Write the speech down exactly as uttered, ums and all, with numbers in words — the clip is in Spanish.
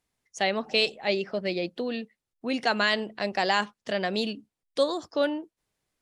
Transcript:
Sabemos que hay hijos de Yaitul, Wilcaman, Ancalaf, Tranamil, todos con